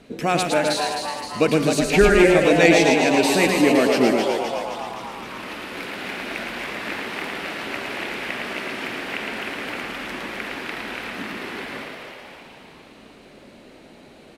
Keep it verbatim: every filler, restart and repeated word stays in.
prospects, but to the security of the nation and the safety of our troops.